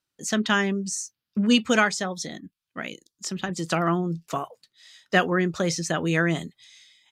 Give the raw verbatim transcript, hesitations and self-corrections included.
sometimes we put ourselves in, right? Sometimes it's our own fault that we're in places that we are in.